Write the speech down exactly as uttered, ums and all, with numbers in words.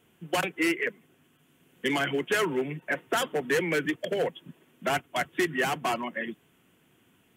one A M in my hotel room, a staff of the embassy called that Patsy Diabano and